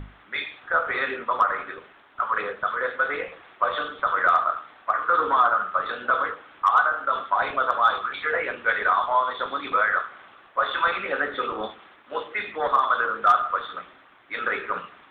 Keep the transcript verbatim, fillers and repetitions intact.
மிக்க பேரின்பம் அடைகிறோம். நம்முடைய தமிழ் என்பதே பசுந்தமிழாக பண்டொருமாறன் பசுந்தமிழ் ஆனந்தம் பாய்மதமாய் விழிகிட எங்களில் ராமானுஜமுனி வேழம். பசுமைன்னு எதை சொல்லுவோம்? முத்தி போகாமல் இருந்தால் பசுமை. இன்றைக்கும்